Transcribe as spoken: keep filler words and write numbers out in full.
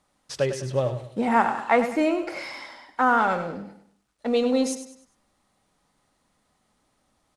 states as well? Yeah, I think, um, I mean, we